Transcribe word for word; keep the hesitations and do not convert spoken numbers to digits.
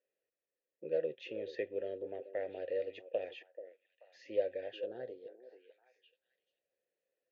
Um garotinho segurando uma pá amarela de plástico se agacha na areia.